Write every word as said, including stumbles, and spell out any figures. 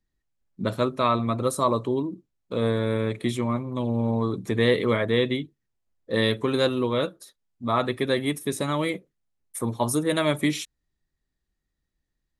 دخلت على المدرسة على طول. آه، كي جي واحد وابتدائي وإعدادي. آه، كل ده اللغات. بعد كده جيت في ثانوي. في محافظتي هنا ما فيش